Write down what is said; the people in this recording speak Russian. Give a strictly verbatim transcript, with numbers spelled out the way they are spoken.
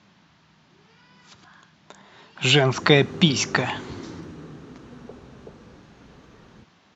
женская писька